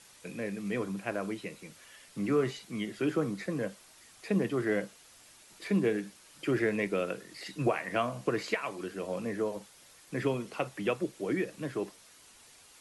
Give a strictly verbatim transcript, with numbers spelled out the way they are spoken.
那那没有什么太大危险性。你就你所以说你趁着趁着就是趁着就是那个晚上或者下午的时候，那时候那时候它比较不活跃，那时候